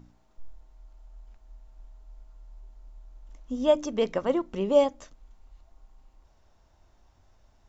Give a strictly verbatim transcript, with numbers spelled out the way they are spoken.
я тебе говорю привет